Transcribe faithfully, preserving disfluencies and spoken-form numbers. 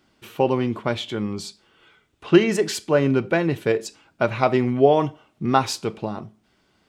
Following questions. Please explain the benefit of having one master plan.